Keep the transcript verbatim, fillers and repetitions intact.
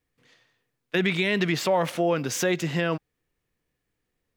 They began to be sorrowful and to say to him,